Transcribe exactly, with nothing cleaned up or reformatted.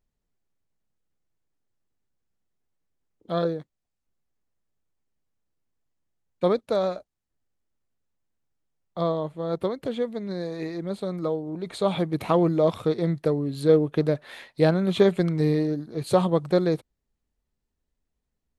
ايوه. طب انت اه ف... طب انت شايف ان مثلا لو ليك صاحب بيتحول لاخ امتى وازاي وكده؟ يعني انا شايف ان صاحبك ده اللي